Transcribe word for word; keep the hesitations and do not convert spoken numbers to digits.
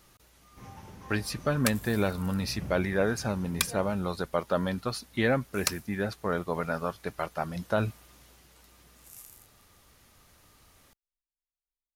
Principalmente las municipalidades administraban los departamentos y eran presididas por el gobernador departamental.